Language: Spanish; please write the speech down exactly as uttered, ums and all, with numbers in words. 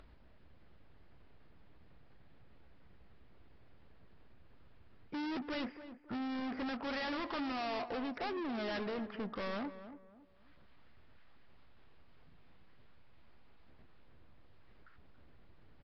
Y pues mmm, se me ocurrió algo como, ¿ubicas Mineral del Chico?